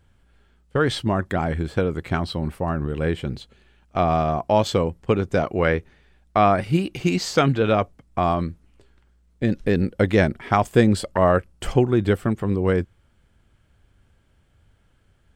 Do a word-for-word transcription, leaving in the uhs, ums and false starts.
very smart guy who's head of the Council on Foreign Relations, uh, also put it that way. Uh, he he summed it up um, in, in, again, how things are totally different from the way